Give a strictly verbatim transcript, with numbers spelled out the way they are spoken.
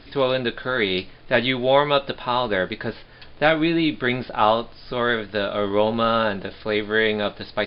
throw in the curry, that you warm up the powder, because that really brings out sort of the aroma and the flavoring of the spicy